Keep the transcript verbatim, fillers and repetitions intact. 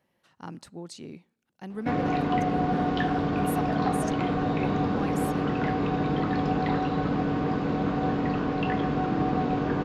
um, towards you. And remember that in some capacity, might seem